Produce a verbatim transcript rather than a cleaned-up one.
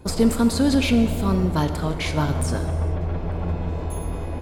Aus dem Französischen von Waltraud Schwarze.